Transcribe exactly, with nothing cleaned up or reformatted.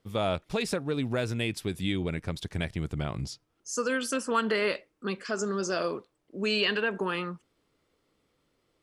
of uh, place that really resonates with you when it comes to connecting with the mountains? So there's this one day my cousin was out. We ended up going